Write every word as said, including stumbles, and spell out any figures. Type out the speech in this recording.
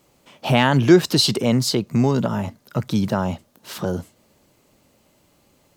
Herren løfte sit ansigt mod dig og give dig fred.